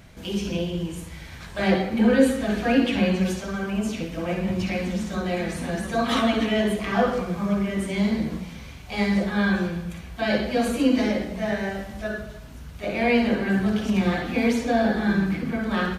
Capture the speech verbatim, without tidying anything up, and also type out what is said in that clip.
eighteen eighties. But notice the freight trains are still on Main Street, the Wegman trains are still there, so still hauling goods out and hauling goods in. And um, but you'll see that the, the the area that we're looking at, here's the um, Cooper Black